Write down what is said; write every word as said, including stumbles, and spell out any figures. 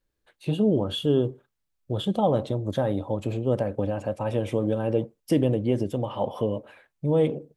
其实我是我是到了柬埔寨以后，就是热带国家才发现说，原来的这边的椰子这么好喝。因为